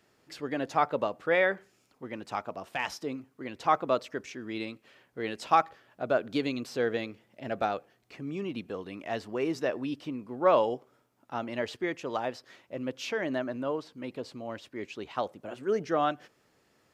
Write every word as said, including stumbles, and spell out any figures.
We're going to talk about prayer. We're going to talk about fasting. We're going to talk about scripture reading. We're going to talk about giving and serving and about community building as ways that we can grow um, in our spiritual lives and mature in them, and those make us more spiritually healthy. But I was really drawn